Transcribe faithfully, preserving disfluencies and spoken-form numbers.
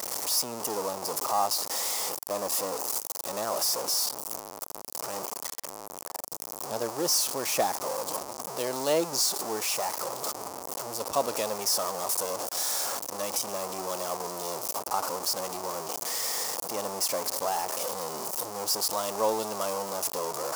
seen through the lens of cost-benefit analysis. Right? Now, the wrists were shackled. Their legs were shackled. It was a Public Enemy song off the, the nineteen ninety-one album, the Apocalypse ninety-one, The Enemy Strikes Black, and, and there's this line, roll into my own leftover.